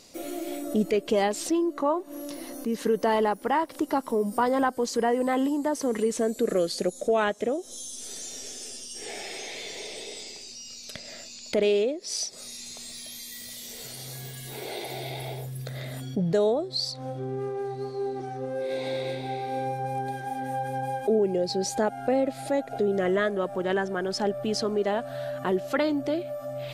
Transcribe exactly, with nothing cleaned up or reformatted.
Y te quedas cinco. Disfruta de la práctica, acompaña la postura de una linda sonrisa en tu rostro. Cuatro. Tres. Dos. Uno. Eso está perfecto. Inhalando, apoya las manos al piso, mira al frente.